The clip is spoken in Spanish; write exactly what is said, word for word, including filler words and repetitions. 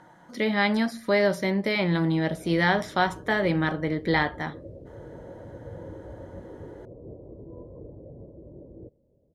Por tres años fue docente en la Universidad FASTA de Mar del Plata.